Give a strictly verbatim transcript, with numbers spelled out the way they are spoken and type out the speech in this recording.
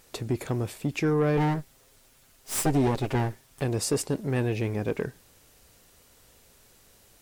to become a feature writer, city editor, and assistant managing editor.